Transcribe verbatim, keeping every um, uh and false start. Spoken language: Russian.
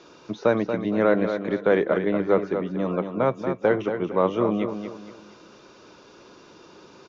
На саммите генеральный секретарь Организации Объединенных Наций также предложил не